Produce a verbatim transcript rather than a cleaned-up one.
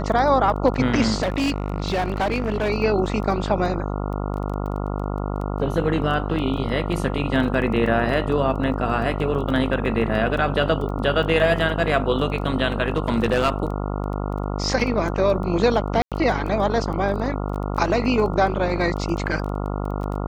रहा है और आपको कितनी सटीक जानकारी मिल रही है उसी कम समय में। सबसे बड़ी बात तो यही है कि सटीक जानकारी दे रहा है, जो आपने कहा है केवल उतना ही करके दे रहा है। अगर आप ज्यादा ज्यादा दे रहा है जानकारी, आप बोल दो कि कम जानकारी, तो कम दे देगा आपको। सही बात है, और मुझे लगता है कि आने वाले समय में अलग ही योगदान रहेगा इस चीज का।